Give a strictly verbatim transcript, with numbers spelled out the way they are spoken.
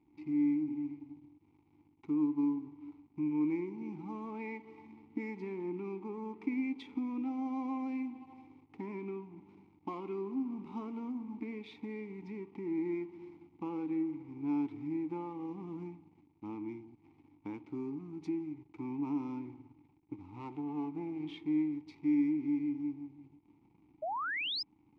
তবু মনে হয় এ যেন গো কিছু নয়, কেন আরো ভালোবেসে যেতে পারে না হৃদয়। আমি এত যে তোমায় ভালোবেসেছি।